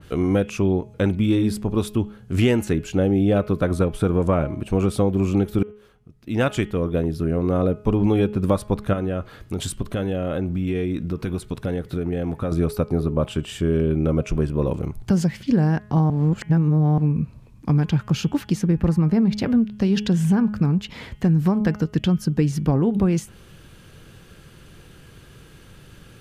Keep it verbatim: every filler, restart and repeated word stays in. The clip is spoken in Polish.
meczu N B A jest po prostu więcej, przynajmniej ja to tak zaobserwowałem. Być może są drużyny, które inaczej to organizują, no ale porównuję te dwa spotkania, znaczy spotkania N B A do tego spotkania, które miałem okazję ostatnio zobaczyć na meczu baseballowym. To za chwilę o, o, o meczach koszykówki sobie porozmawiamy. Chciałabym tutaj jeszcze zamknąć ten wątek dotyczący baseballu, bo jest